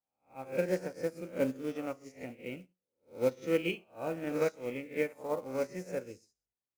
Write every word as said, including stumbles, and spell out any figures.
After the successful conclusion of this campaign, virtually all members volunteered for overseas service.